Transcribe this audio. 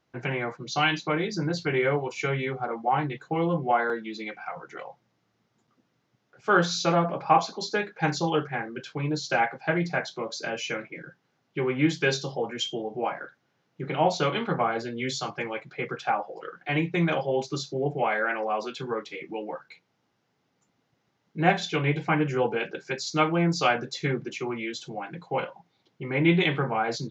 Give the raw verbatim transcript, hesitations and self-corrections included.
I'm Finio from Science Buddies. In this video, we'll show you how to wind a coil of wire using a power drill. First, set up a popsicle stick, pencil, or pen between a stack of heavy textbooks as shown here. You will use this to hold your spool of wire. You can also improvise and use something like a paper towel holder. Anything that holds the spool of wire and allows it to rotate will work. Next, you'll need to find a drill bit that fits snugly inside the tube that you will use to wind the coil. You may need to improvise and